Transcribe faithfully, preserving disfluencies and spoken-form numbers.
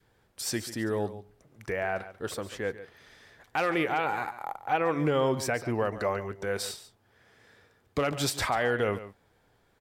sixty-year-old dad or some shit. I don't need, I, I don't know exactly where I'm going with this, but I'm just tired of